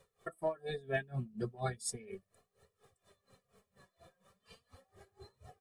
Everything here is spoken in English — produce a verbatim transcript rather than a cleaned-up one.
"Not for his venom," the boy said.